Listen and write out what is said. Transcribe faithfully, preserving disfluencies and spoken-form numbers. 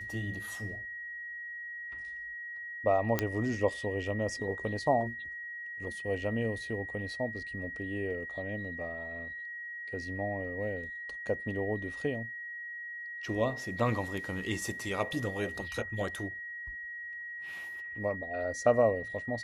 Il est fou, hein. Bah, moi, Révolu, je leur serai jamais assez reconnaissant, hein. Je leur serai jamais aussi reconnaissant parce qu'ils m'ont payé euh, quand même bah, quasiment euh, ouais, quatre mille euros de frais, hein. Tu vois, c'est dingue en vrai quand même. Et c'était rapide en vrai, le temps de traitement et tout. Ouais, bah, ça va, ouais, franchement,